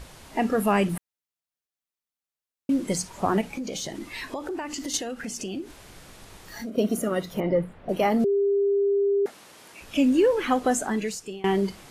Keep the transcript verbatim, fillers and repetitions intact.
and provide this chronic condition. Welcome back to the show, Christine. Thank you so much, Candace. Again, can you help us understand